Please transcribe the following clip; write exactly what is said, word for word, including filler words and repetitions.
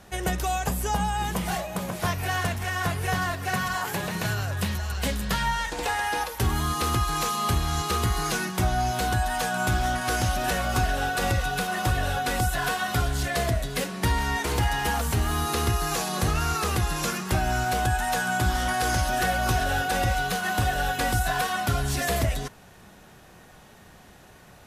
En el corazón, acá, acá, acá, acá. En Acapulco. Recuérdame, recuérdame esa noche. En Acapulco. Recuérdame, recuérdame esa noche.